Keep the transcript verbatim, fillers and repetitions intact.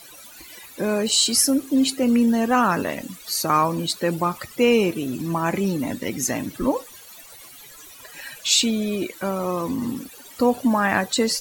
Și sunt niște minerale sau niște bacterii marine, de exemplu, și tocmai acest